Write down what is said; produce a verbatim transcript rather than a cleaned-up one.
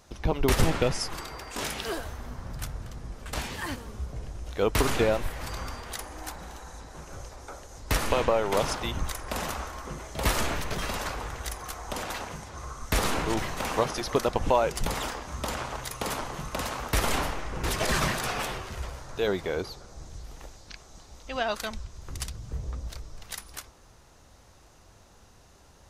come to attack us. Gotta put her down. Bye bye, Rusty. Ooh, Rusty's putting up a fight. There he goes. You're welcome.